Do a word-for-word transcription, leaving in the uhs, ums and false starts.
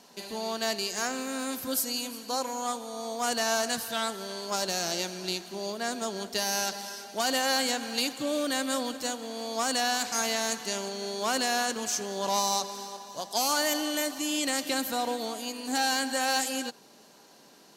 لأنفسهم ضرا ولا نفعا ولا يملكون موتا ولا يملكون موتا ولا حياة ولا نشورا. وقال الذين كفروا إن هذا إلا